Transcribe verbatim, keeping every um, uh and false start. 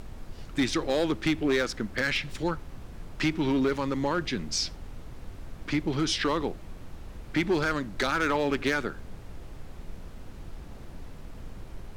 These are all the people he has compassion for. People who live on the margins. People who struggle. People who haven't got it all together.